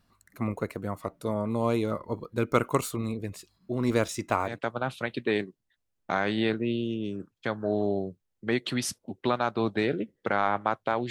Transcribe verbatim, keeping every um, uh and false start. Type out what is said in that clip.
comunque che abbiamo fatto noi, o del percorso univers universitário. É, estava na frente dele. Aí ele chamou meio que o, es- o planador dele pra matar o